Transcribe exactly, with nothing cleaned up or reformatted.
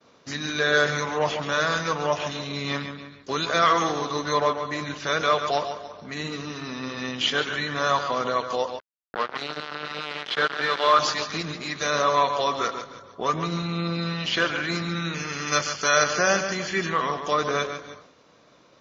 بسم الله الرحمن الرحيم قل أعوذ برب الفلق من شر ما خلق ومن شر غاسق إذا وقب ومن شر النفاثات في العقد